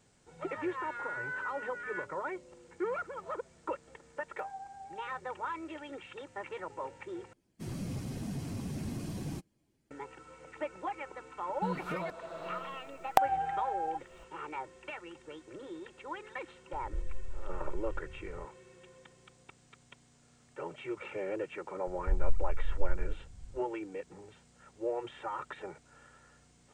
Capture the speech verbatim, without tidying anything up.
If you stop crying, I'll help you look, all right? Good. Let's go. Now the wandering sheep of Little Bo Peep. But one of the fold had a plan that was bold and a very great need to enlist them. Oh, look at you. Don't you care that you're gonna wind up like sweaters, woolly mittens, warm socks, and